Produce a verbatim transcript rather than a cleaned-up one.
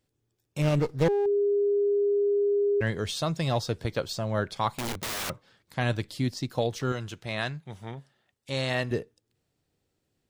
And there or something else I picked up somewhere talking about kind of the cutesy culture in Japan. Mm-hmm. And